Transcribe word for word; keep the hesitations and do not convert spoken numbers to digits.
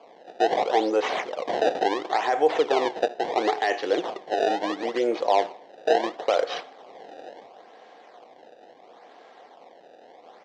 on this thing. I have also done on my Agilent, and the readings are fairly close.